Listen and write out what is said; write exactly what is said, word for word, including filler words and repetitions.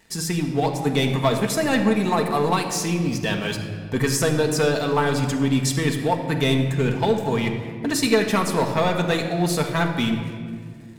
to see what the game provides, which is something I really like. I like seeing these demos because it's something that uh, allows you to really experience what the game could hold for you, and just so you get a chance, well, however, they also have been